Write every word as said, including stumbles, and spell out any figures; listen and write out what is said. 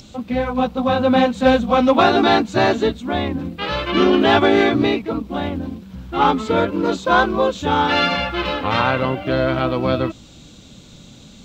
Don't care what the weatherman says, when the weatherman says it's raining, you'll never hear me complaining. I'm certain the sun will shine. I don't care how the weather